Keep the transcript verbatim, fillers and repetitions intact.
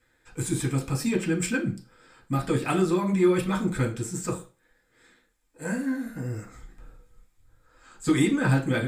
Es ist etwas passiert, schlimm, schlimm. Macht euch alle Sorgen, die ihr euch machen könnt. Das ist doch... Ah. Soeben erhalten wir eine